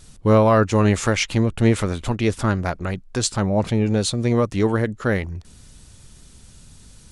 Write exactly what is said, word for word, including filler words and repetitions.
Well, our Johnny Fresh came up to me for the twentieth time that night, this time wanting to know something about the overhead crane.